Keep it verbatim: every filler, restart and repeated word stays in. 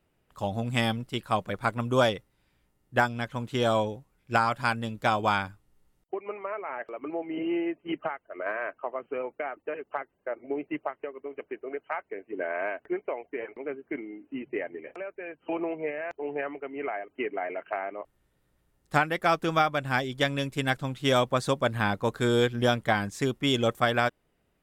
ของโรงแรมที่เข้าไปพักนําด้วยดังนักท่องเที่ยวลาวท่านหนึ่งกล่าวว่าคนมันมาหลายแล้วมันบ่มีที่พักอ่ะนะเขาก็เสียโอกาสจะพักกันบ่มีที่พักเจ้าก็ต้องจําเป็นต้องได้พักจังซี่นะคืนสองแสนมันก็สิขึ้นสี่แสนนี่แหละแล้วแต่โซนโรงแรมโรงแรมมันก็มีหลายเกรดหลายราคาเนาะท่านได้กล่าวถึงว่าปัญหาอีกอย่างนึงที่นักท่องเที่ยวประสบปัญหาก็คือเรื่องการซื้อปี้รถไฟลัด